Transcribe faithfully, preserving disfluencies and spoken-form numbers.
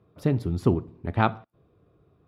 เส้นศูนย์สูตรนะครับ